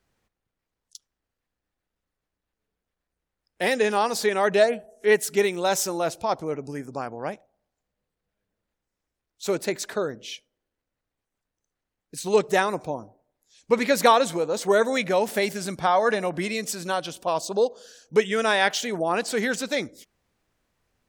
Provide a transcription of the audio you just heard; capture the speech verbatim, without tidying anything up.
And in honestly, in our day, it's getting less and less popular to believe the Bible, right? So it takes courage. It's looked down upon. But because God is with us, wherever we go, faith is empowered and obedience is not just possible, but you and I actually want it. So here's the thing.